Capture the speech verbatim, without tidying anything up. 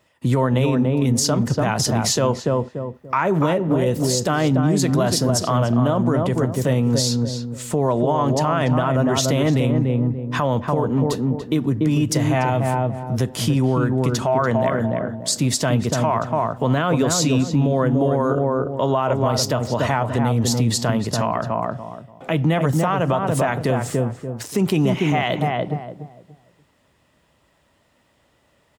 your name, your name in some in capacity. Some capacity. So, so I went, I went with, with Stein, Stein music, music lessons, lessons on a number, on a number of different, different things, things for a long, for a long time, time, not understanding, understanding how important, how important it would be to have, have the keyword, keyword guitar, guitar in there, in there. Steve Stein, Steve Stein guitar. guitar. Well, now, well, you'll, now see you'll see more and more, more a lot of my stuff will have the name Steve Stein guitar. guitar. I'd never I'd thought never about the fact of, of thinking, thinking ahead. ahead.